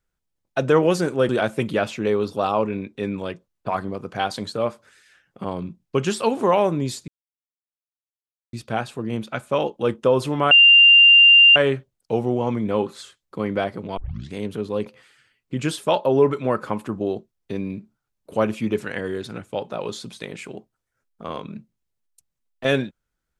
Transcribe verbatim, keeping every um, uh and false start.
Uh, There wasn't like I think yesterday was loud in in like talking about the passing stuff. Um, but just overall in these these past four games, I felt like those were my, my overwhelming notes going back and watching these games. I was like, he just felt a little bit more comfortable in quite a few different areas, and I felt that was substantial. Um, and